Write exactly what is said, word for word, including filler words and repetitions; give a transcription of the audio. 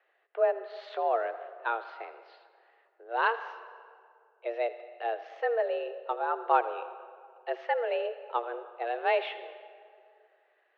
to absorb our sense. Thus is it a simile of our body, a simile of an elevation.